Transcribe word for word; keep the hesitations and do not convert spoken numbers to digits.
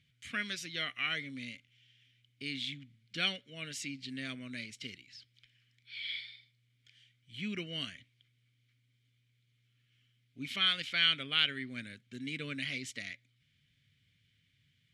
premise of your argument is you don't want to see Janelle Monáe's titties. You the one. We finally found a lottery winner, the needle in the haystack.